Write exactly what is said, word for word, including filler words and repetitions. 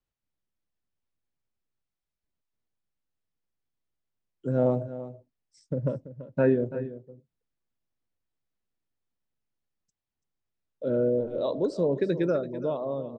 اه. ايوه ايوه. آه بص، هو كده كده الموضوع اه